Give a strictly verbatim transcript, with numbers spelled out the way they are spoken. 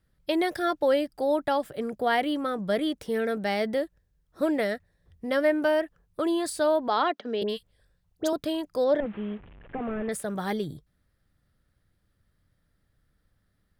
इन खां पोइ court of inquiry मां बरी थियण बैदि, हुन नवंबरु उणिवींह सौ ॿाहठि में चोथें कोर जी कमान संभाली।